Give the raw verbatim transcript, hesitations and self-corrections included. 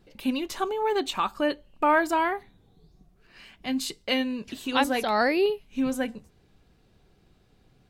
can you tell me where the chocolate bars are? And she, and he was I'm like, sorry? He was like,